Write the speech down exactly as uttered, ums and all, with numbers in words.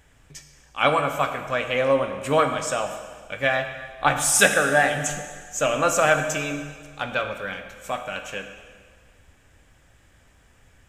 I want to fucking play Halo and enjoy myself, okay? I'm sick of ranked. So unless I have a team, I'm done with ranked. Fuck that shit.